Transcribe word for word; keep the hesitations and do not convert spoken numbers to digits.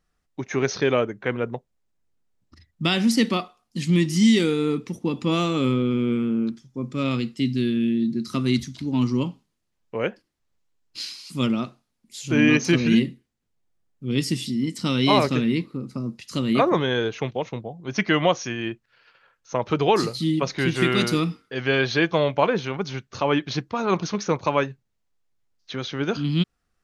Ou tu resterais là, quand même là-dedans? Bah, je sais pas. Je me dis euh, pourquoi pas, euh, pourquoi pas arrêter de, de travailler tout court un jour. Ouais. Voilà. J'en ai marre C'est de c'est fini? travailler. Oui, c'est fini. Travailler et Ah, ok. travailler, quoi. Enfin, plus travailler, Ah non, quoi. mais je comprends, je comprends. Mais tu sais que moi, c'est c'est un peu Tu, drôle tu, parce que tu fais quoi, je, toi? eh ben, j'allais t'en parler. Je, en fait, je travaille. J'ai pas l'impression que c'est un travail. Tu vois ce que je veux dire? Mhm.